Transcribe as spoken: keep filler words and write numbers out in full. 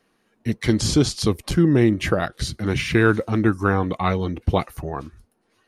It consists of two main tracks and a shared underground island platform.